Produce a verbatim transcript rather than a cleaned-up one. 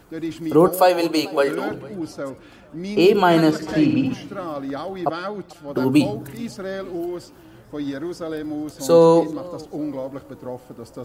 Root five will be equal to a minus three b up to b. So